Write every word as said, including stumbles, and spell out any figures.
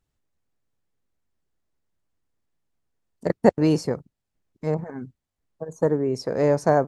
El servicio. Ajá, el servicio. Eh, o sea,